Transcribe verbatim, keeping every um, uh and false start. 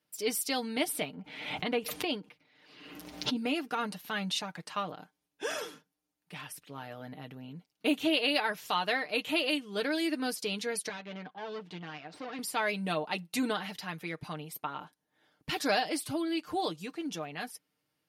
is still missing. And I think he may have gone to find Shakatala. Gasped Lyle and Edwin. A K A our father, A K A literally the most dangerous dragon in all of Denaya. So I'm sorry, no, I do not have time for your pony spa. Petra is totally cool. You can join us.